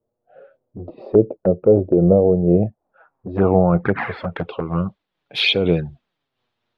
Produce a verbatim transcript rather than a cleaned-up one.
dix-sept impasse des Marronniers, zéro un, quatre cent quatre-vingts Chaleins